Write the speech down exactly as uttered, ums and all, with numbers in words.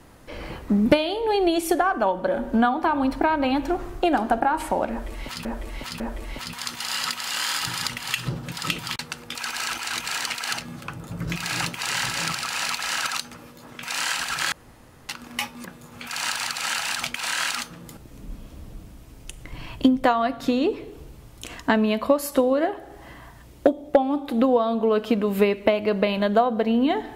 bem no início da dobra. Não tá muito para dentro e não tá para fora. Então aqui a minha costura, o ponto do ângulo aqui do V pega bem na dobrinha